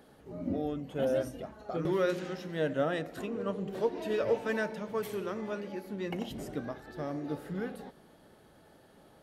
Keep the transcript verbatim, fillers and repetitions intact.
Und äh, ja, so, jetzt sind wir schon wieder da. Jetzt trinken wir noch einen Cocktail, auch wenn der Tag heute so langweilig ist und wir nichts gemacht haben, gefühlt.